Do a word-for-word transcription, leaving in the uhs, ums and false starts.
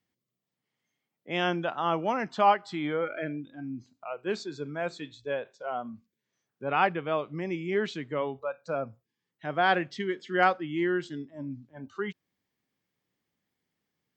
And I want to talk to you, and, and uh, this is a message that um, that I developed many years ago, but uh, have added to it throughout the years and, and, and preached